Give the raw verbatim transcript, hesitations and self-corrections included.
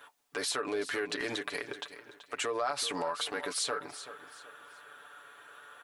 They certainly appeared to indicate it, but your last remarks make it certain.